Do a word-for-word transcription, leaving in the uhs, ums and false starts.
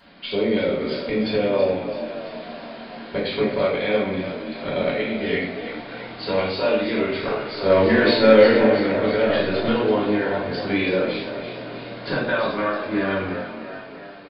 So yeah, this Intel X twenty-five M uh, eighty gig. So I decided to give it a try. So here's uh, everything I'm going to hook it up to. This middle one here happens to be uh, ten thousand R P M.